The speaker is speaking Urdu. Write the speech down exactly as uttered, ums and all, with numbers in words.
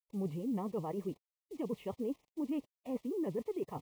مجھے ناگواری ہوئی جب اس شخص نے مجھے ایسی نظر سے دیکھا